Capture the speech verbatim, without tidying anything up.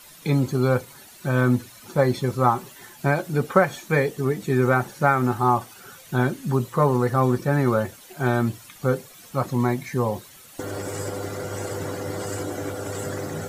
into the um, face of that. Uh, the press fit, which is about a thou and a half, uh, would probably hold it anyway, um, but that'll make sure.